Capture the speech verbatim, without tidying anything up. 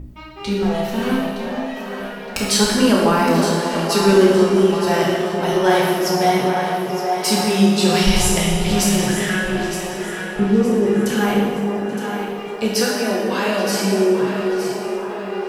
Do you believe that? It took me a while to really believe that my life was meant to be joyous and peaceful and happy. It took me a while to